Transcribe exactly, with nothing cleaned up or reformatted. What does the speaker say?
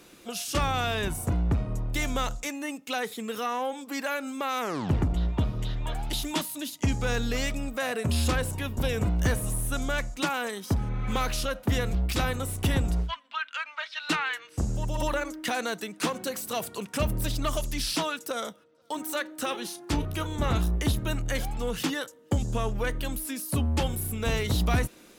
Scheiß, geh mal in den gleichen Raum wie dein Mann. Ich muss nicht überlegen, wer den Scheiß gewinnt. Es ist immer gleich. Marc schreit wie ein kleines Kind und brüllt irgendwelche Lines, wo, wo dann keiner den Kontext rafft und klopft sich noch auf die Schulter und sagt, hab ich gut gemacht. Ich bin echt nur hier, um paar Wack-M Cs zu bumsen. Ey, ich weiß